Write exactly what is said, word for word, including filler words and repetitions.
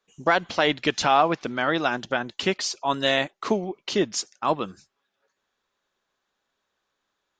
Brad played guitar with the Maryland band Kix on their "Cool Kids" album.